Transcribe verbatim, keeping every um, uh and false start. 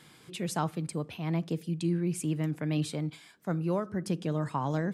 Get yourself into a panic if you do receive information from your particular hauler